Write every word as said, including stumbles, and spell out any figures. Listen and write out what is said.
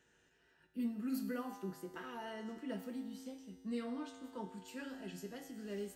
une blouse blanche, donc c'est pas non plus la folie du siècle. Néanmoins, je trouve qu'en couture, je sais pas si vous avez